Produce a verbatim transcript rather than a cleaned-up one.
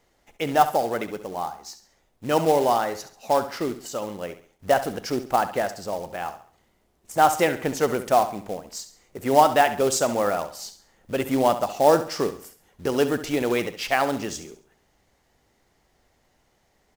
Enough already with the lies. No more lies, hard truths only. That's what the Truth Podcast is all about. It's not standard conservative talking points. If you want that, go somewhere else. But if you want the hard truth delivered to you in a way that challenges you,